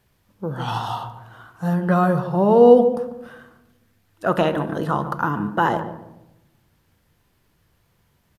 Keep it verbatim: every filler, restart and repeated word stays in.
And I Hulk. Okay, I don't really Hulk, um, but